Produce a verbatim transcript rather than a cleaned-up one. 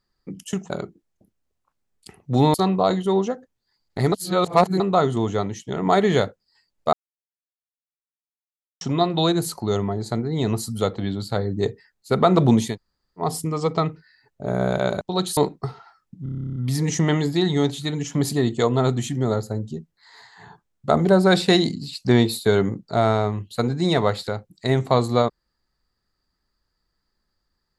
Türk bundan daha güzel olacak. Hem silahlı partiden daha güzel olacağını düşünüyorum. Ayrıca ben şundan dolayı da sıkılıyorum. Hani sen dedin ya nasıl düzeltebiliriz vesaire diye. Mesela ben de bunu için aslında zaten eee futbol açısından bizim düşünmemiz değil yöneticilerin düşünmesi gerekiyor. Onlar da düşünmüyorlar sanki. Ben biraz daha şey demek istiyorum. Eee, sen dedin ya başta en fazla